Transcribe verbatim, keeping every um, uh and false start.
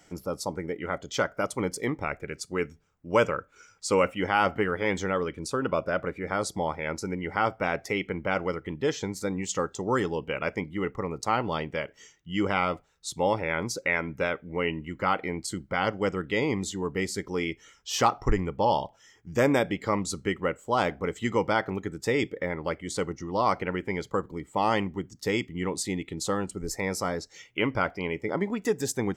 that's something that you have to check. That's when it's impacted. It's with weather. So if you have bigger hands, you're not really concerned about that. But if you have small hands and then you have bad tape and bad weather conditions, then you start to worry a little bit. I think you would put on the timeline that you have small hands and that when you got into bad weather games, you were basically shot putting the ball. Then that becomes a big red flag. But if you go back and look at the tape and like you said with Drew Lock and everything is perfectly fine with the tape and you don't see any concerns with his hand size impacting anything. I mean, we did this thing with